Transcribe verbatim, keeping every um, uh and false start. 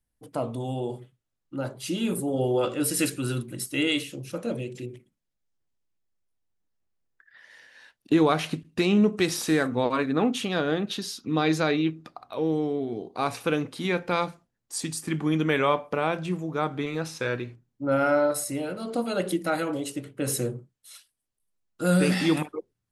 computador nativo, ou eu não sei se é exclusivo do PlayStation. Deixa eu até ver aqui. Eu acho que tem no P C agora, ele não tinha antes, mas aí o, a franquia tá se distribuindo melhor pra divulgar bem a série. Ah, sim, eu não tô vendo aqui, tá? Realmente tem pro P C. Tem, e uma, Ah,